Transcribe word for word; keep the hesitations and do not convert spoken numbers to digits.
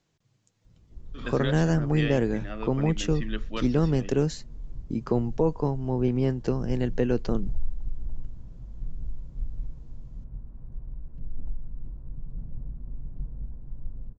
Jornada muy larga, con muchos kilómetros y con poco movimiento en el pelotón.